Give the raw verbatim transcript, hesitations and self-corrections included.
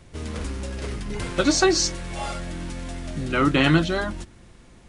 Did I just say no damage there?